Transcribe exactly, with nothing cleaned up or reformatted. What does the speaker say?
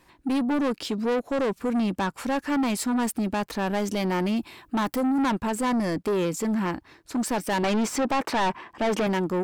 बे बर' खिबुआव खर'फोरनि बाखुरा खानाय समाजनि बाथ्रा रायज्लायनानै माथो मुलाम्फा जानो दे जोंहा संसार जानायनिसो बाथ्रा रायज्लायनांगौ।